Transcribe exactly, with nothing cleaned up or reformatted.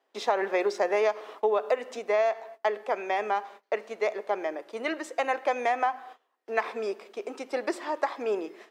انتشار الفيروس هذايا هو ارتداء الكمامه. ارتداء الكمامه كي نلبس انا الكمامه نحميك، كي انت تلبسها تحميني.